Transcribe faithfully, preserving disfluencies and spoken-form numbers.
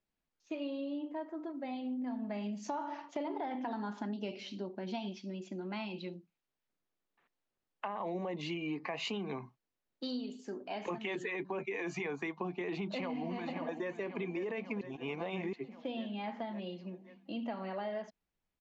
Sim, tá tudo bem também. Só, você lembra daquela nossa amiga que estudou com a gente no ensino médio? Ah, uma de cachinho? Isso, essa Porque, sei- mesmo. porque assim, eu sei porque a gente tinha algumas, mas essa é a primeira que me vem na mente. Sim, essa mesmo. Então, ela era